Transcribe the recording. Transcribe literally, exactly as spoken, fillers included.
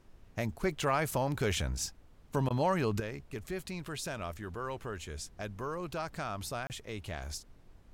and quick-dry foam cushions. For Memorial Day, get fifteen percent off your Burrow purchase at burrow.com slash ACAST.